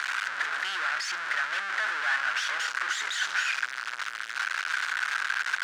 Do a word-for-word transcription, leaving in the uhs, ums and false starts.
L'empatia s'incrementa durant els dos processos.